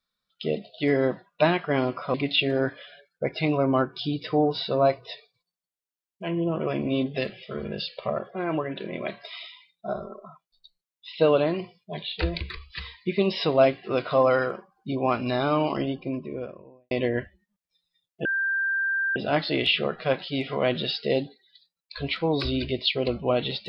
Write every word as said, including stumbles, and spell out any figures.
get your background color, get your rectangular marquee tool, select, and you don't really need that for this part, and we're going to do it anyway. Uh, fill it in, actually. You can select the color you want now, or you can do it later. There's actually a shortcut key for what I just did. Control Z gets rid of what I just did.